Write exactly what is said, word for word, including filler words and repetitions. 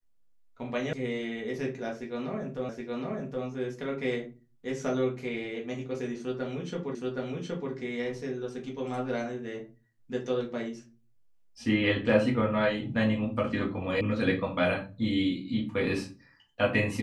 compañeros, que es el clásico, ¿no? Entonces, ¿no? Entonces creo que es algo que México se disfruta mucho, por, disfruta mucho porque es el- los equipos más grandes de, de todo el país. Sí, el clásico no hay, no hay ningún partido como él, uno se le compara y, y pues la tensión